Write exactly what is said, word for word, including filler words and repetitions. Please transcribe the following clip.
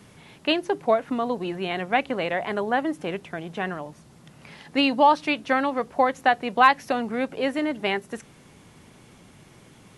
gained support from a Louisiana regulator and eleven state attorney generals. The Wall Street Journal reports that the Blackstone Group is in advanced discussions